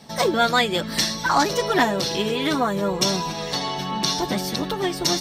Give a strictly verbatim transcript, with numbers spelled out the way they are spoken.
言わないでよ。相手くらいいるわよ。ただ仕事が忙しい。